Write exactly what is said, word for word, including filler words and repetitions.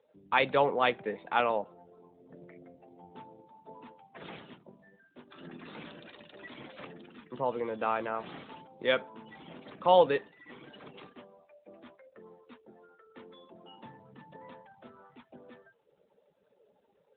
I don't like this at all. I'm probably gonna die now. Yep. Called it.